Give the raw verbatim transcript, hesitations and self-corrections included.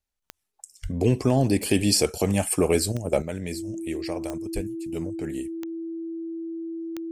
Bonpland décrivit sa première floraison à la Malmaison et au Jardin botanique de Montpellier.